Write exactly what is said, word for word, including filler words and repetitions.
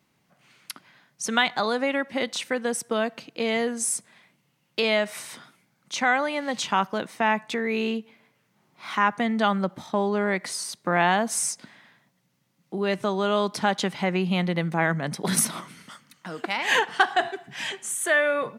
So my elevator pitch for this book is, if Charlie and the Chocolate Factory happened on the Polar Express with a little touch of heavy-handed environmentalism. Okay. um, so